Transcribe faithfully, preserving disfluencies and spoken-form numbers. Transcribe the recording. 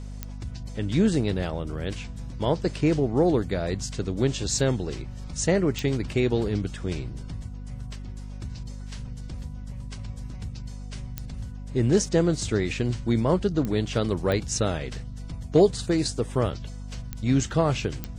And using an Allen wrench, mount the cable roller guides to the winch assembly, sandwiching the cable in between. In this demonstration, we mounted the winch on the right side. Bolts face the front. Use caution.